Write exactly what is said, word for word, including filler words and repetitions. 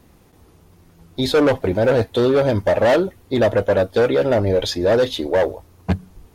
Hizo los primeros estudios en Parral y la preparatoria en la Universidad de Chihuahua.